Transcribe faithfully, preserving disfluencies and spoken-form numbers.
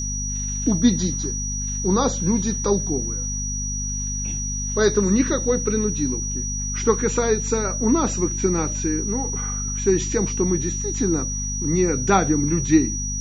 убедите, у нас люди толковые. Поэтому никакой принудиловки. Что касается у нас вакцинации, ну, в связи с тем, что мы действительно не давим людей